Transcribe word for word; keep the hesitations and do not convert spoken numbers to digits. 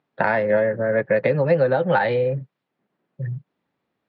Rồi, rồi rồi rồi, kiểu, mấy người lớn lại ừm.